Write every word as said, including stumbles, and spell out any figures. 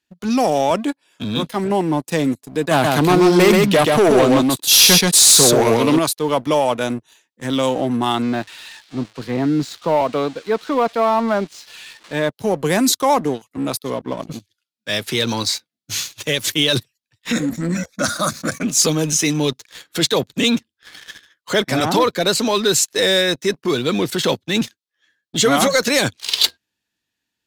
blad. Mm. Då kan någon ha tänkt, det där, där kan man, man lägga, lägga på, på något köttsår, de där stora bladen. Eller om man något brännskador. Jag tror att jag har använt eh, på brännskador, de där stora bladen. Det är fel, Måns. Det är fel. Mm-hmm. Det används som medicin mot förstoppning. Själv kan ja. jag torka det som åldes eh, till ett pulver mot förstoppning. Nu kör vi ja. fråga tre.